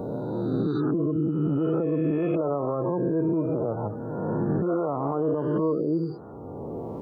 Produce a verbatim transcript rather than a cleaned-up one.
लगा हुआ था, ये टूट चुका था। फिर हमारे डॉक्टर